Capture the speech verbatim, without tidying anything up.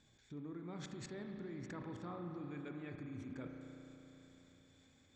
Sono rimasti sempre il caposaldo della mia critica.